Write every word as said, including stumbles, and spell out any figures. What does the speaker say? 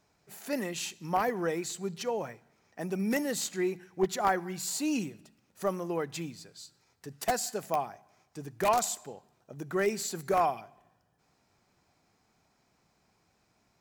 finish my race with joy and the ministry which I received from the Lord Jesus, to testify to the gospel of the grace of God.